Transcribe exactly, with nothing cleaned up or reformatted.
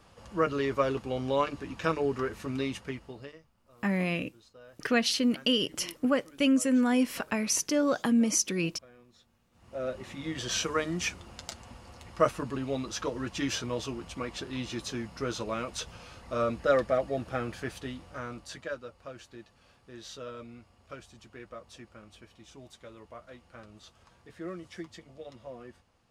readily available online, but you can order it from these people here. Um, All right. Question eight. What things in life are still a mystery? Uh, if you use a syringe, preferably one that's got a reducer nozzle, which makes it easier to drizzle out. Um, they're about one pound fifty, and together posted is um, postage would be about two pounds fifty, so altogether about eight pounds. If you're only treating one hive,